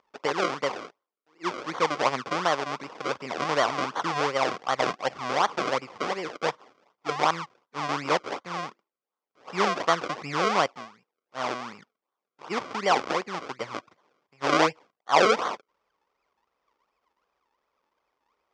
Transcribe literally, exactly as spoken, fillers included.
Stelle, und das ist sicherlich auch ein Thema, womit ich vielleicht den einen oder anderen Zuhörer aber auch nerven, weil die Frage ist doch, wir haben in den letzten vierundzwanzig Monaten ähm, so viele Ereignisse gehabt, wo auch